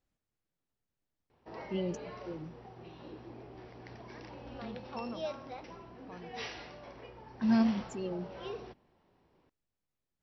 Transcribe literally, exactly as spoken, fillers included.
จริงจริงอืมจริง